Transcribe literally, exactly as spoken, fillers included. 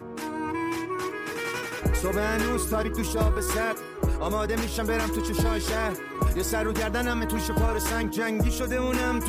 صبح هنوز تاریک تو شاب سد، آماده میشم برم تو چشای شهر، یه سر رو گردنمه توش پار سنگ، جنگی شده اونم تو